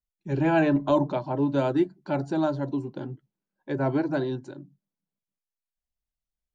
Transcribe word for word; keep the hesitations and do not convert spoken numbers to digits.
Erregearen aurka jarduteagatik kartzelan sartu zuten, eta bertan hil zen.